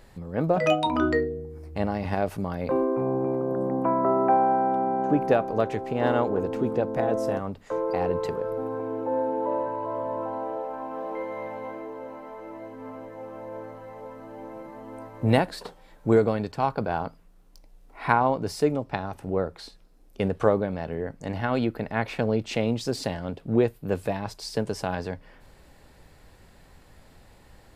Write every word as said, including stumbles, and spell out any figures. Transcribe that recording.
marimba, and I have my tweaked up electric piano with a tweaked up pad sound added to it. Next, we're going to talk about how the signal path works in the program editor and how you can actually change the sound with the VAST synthesizer.